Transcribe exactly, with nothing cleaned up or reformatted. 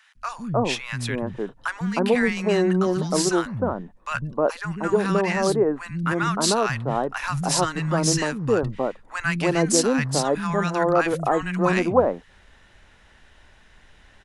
Oh, oh, she answered, she answered I'm only I'm carrying, only carrying in a little, a little sun, sun but, but I don't know, I don't how, know it how it is when, when I'm, outside, I'm outside. I have the I sun, have in, my sun in my sieve, but, but when I get, when inside, I get inside, somehow or other I've thrown, I've it, thrown away. it away.